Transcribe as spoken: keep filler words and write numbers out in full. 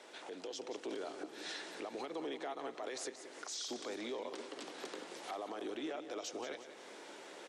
en dos oportunidades. La mujer dominicana me parece superior a la mayoría de las mujeres